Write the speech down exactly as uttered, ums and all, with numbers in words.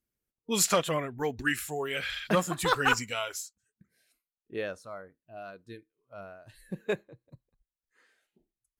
We'll just touch on it real brief for you. Nothing too crazy, guys. Yeah, sorry. Uh, didn't. Uh...